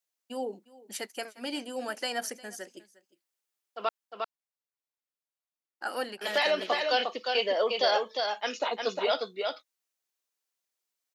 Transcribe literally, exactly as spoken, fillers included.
يوم مش هتكملي اليوم وهتلاقي نفسك نزلتيه. طبعا طبعا اقول لك انا فعلا فكرت كده، قلت قلت امسح التطبيقات تطبيقات